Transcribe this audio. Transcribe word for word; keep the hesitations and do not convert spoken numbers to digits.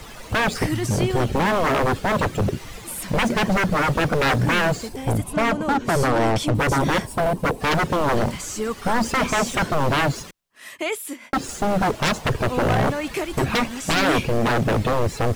First, take one more responsibility. This episode will talk about mouse and four people ways to get an absolutely everything with it. Also, first talking about every single aspect of your life, you have clarity about by doing something.